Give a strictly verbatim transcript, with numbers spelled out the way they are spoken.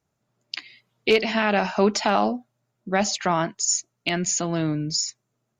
It had a hotel, restaurants and saloons.